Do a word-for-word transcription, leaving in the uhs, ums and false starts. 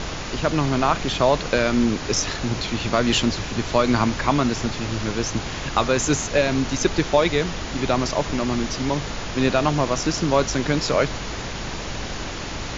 Ich habe nochmal nachgeschaut, ähm, ist natürlich, weil wir schon so viele Folgen haben, kann man das natürlich nicht mehr wissen. Aber es ist ähm, die siebte Folge, die wir damals aufgenommen haben mit Simon. Wenn ihr da nochmal was wissen wollt, dann könnt ihr euch